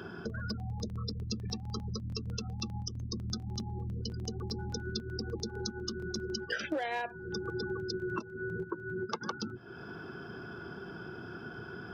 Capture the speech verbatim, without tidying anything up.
Crap.